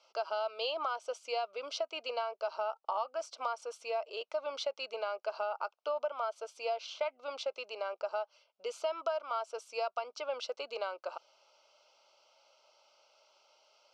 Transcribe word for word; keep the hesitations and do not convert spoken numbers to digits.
कः मे मासस्य विंशतिदिनाङ्कः, आगस्ट् मासस्य एकविंशतिदिनाङ्कः, अक्टोबर् मासस्य षड्विंशतिदिनाङ्कः, डिसेम्बर् मासस्य पञ्चविंशतिदिनाङ्कः।